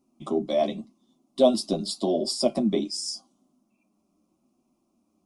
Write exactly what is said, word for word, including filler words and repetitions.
Go batting. Dunston stole second base.